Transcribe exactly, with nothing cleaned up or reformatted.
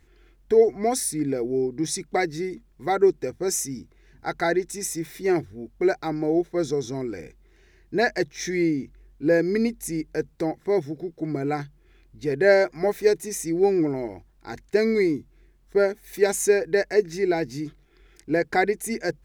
to mɔ si le wò ɖusikpadzi va ɖo teƒe si akaɖiti si fia ʋu kple amewo ƒe zɔzɔ le. Ne ètsoe le miniti etɔ̃ ƒe ʋukuku me la, dze ɖe mɔfiati si woŋlɔ ateŋui ƒe fiase ɖe edzi la dzi. Le kaɖiti